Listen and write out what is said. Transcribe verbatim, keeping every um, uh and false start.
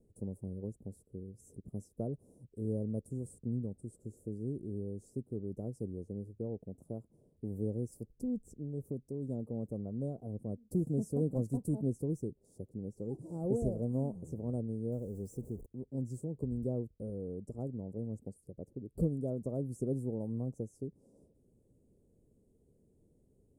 que ton enfant est heureux, je pense que c'est le principal. Et elle m'a toujours soutenu dans tout ce que je faisais. Et euh, je sais que le direct, ça lui a jamais fait peur. Au contraire, vous verrez sur toutes mes photos, il y a un commentaire de ma mère. Elle répond à toutes mes stories. Quand je dis toutes mes stories, c'est chacune de mes stories. Ah ouais. Et c'est vraiment, c'est vraiment la meilleure. Et je sais que on dit souvent coming out euh, drag, mais en vrai, moi, je pense qu'il n'y a pas trop de coming out drag. C'est pas du jour au lendemain que ça se fait.